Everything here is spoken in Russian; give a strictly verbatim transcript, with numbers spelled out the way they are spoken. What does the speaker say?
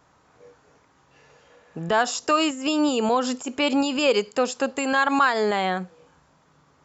да что извини может теперь не верит то что ты нормальная